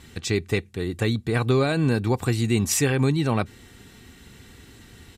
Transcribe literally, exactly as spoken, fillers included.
Recep Tayyip Erdogan doit présider une cérémonie dans la